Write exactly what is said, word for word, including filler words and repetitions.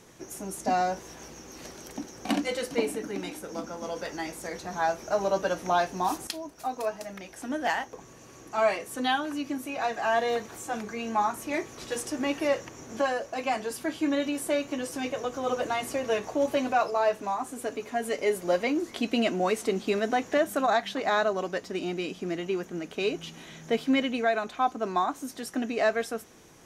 some stuff. It just basically makes it look a little bit nicer to have a little bit of live moss. So I'll go ahead and make some of that. Alright, so now as you can see, I've added some green moss here just to make it, the again, just for humidity's sake and just to make it look a little bit nicer. The cool thing about live moss is that because it is living, keeping it moist and humid like this, it'll actually add a little bit to the ambient humidity within the cage. The humidity right on top of the moss is just going to be ever so